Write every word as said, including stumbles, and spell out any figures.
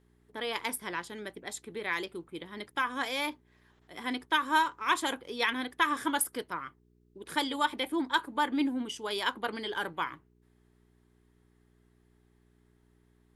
طريقة اسهل عشان ما تبقاش كبيرة عليكي وكده. هنقطعها ايه، هنقطعها عشر، يعني هنقطعها خمس قطع، وتخلي واحدة فيهم اكبر منهم شوية، اكبر من الاربعة.